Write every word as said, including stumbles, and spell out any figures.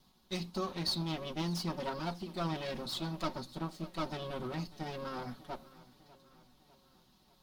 Esto es una evidencia dramática de la erosión catastrófica del noroeste de Madagascar.